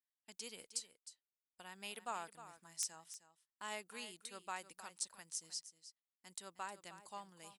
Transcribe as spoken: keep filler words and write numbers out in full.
I did it, but I made a bargain with myself. I agreed to abide the consequences, and to abide them calmly.